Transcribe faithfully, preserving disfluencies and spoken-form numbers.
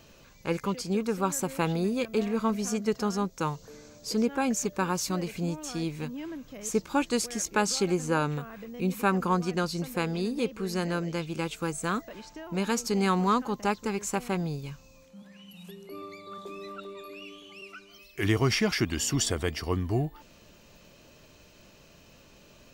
Elle continue de voir sa famille et lui rend visite de temps en temps. Ce n'est pas une séparation définitive. C'est proche de ce qui se passe chez les hommes. Une femme grandit dans une famille, épouse un homme d'un village voisin, mais reste néanmoins en contact avec sa famille. Les recherches de Sue Savage Rumbaugh